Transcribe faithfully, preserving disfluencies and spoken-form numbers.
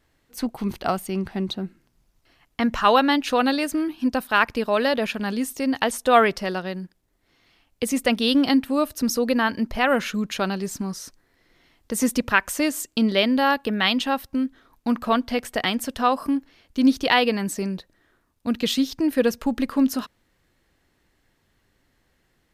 Zukunft aussehen könnte. Empowerment Journalism hinterfragt die Rolle der Journalistin als Storytellerin. Es ist ein Gegenentwurf zum sogenannten Parachute-Journalismus. Das ist die Praxis, in Länder, Gemeinschaften und Kontexte einzutauchen, die nicht die eigenen sind, und Geschichten für das Publikum zu